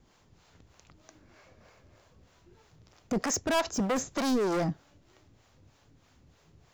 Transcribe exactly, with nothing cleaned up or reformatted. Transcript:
так исправляйте быстрее